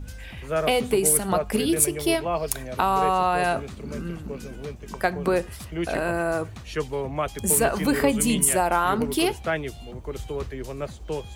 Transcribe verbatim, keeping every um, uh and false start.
этой самокритики, а, как бы э, выходить за рамки